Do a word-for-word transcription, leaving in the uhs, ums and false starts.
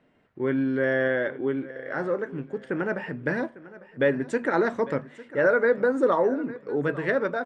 وال وال عايز اقول لك من كتر ما انا بحبها بقت بتشكل عليها خطر. يعني انا بقيت بنزل اعوم وبتغابى بقى